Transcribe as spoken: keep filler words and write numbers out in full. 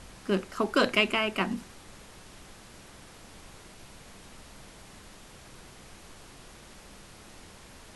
เกิดเขาเกิดใกล้ๆกัน